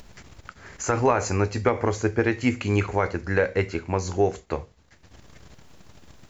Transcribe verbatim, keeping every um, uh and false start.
Согласен, но тебя просто оперативки не хватит для этих мозгов-то.